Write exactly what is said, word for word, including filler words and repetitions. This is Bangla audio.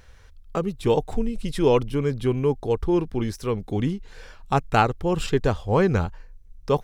আমি যখনই কিছু অর্জনের জন্য কঠোর পরিশ্রম করি আর তারপর সেটা হয় না, তখন